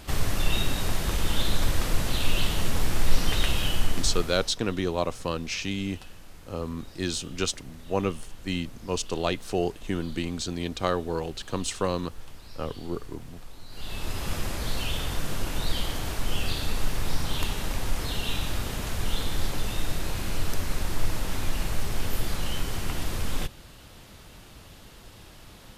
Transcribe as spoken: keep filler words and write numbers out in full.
And so that's going to be a lot of fun. She um, is just one of the most delightful human beings in the entire world. Comes from uh, r